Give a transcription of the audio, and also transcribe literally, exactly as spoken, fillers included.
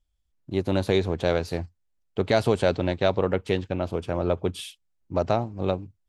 ये तूने सही सोचा है वैसे। तो क्या सोचा है तूने, क्या प्रोडक्ट चेंज करना सोचा है, मतलब कुछ बता मतलब।